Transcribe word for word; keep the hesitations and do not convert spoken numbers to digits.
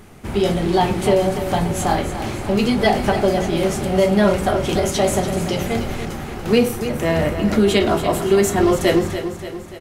Be on a lighter, fun side. And we did that a couple of years, and then now we thought, okay, let's try something different. With the inclusion of, of Lewis Hamilton,